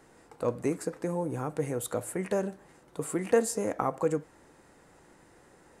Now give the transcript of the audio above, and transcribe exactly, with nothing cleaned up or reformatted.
तो अब देख सकते हो यहाँ पे है उसका फ़िल्टर। तो फ़िल्टर से आपका जो